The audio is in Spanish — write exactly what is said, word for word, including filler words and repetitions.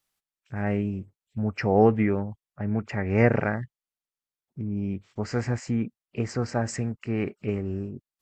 hay mucho odio, hay mucha guerra y cosas así. Esos hacen que el,